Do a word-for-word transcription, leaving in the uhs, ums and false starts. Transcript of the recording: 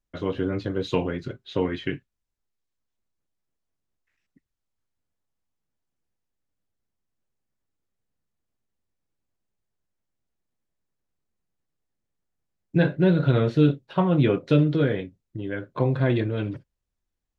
说学生签被收回这收回去。那那个可能是他们有针对你的公开言论